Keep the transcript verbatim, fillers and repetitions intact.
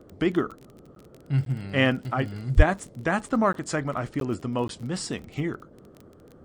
bigger. Mm-hmm, and mm-hmm. I that's that's the market segment I feel is the most missing here.